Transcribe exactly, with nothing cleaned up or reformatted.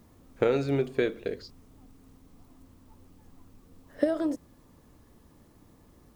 Hören Sie mit Fairplex. Hören Sie